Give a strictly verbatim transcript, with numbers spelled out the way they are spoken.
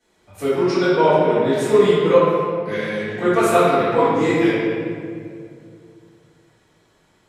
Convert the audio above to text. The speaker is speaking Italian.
Ferruccio Del Bosco nel suo libro, eh, in quel passaggio che poi diede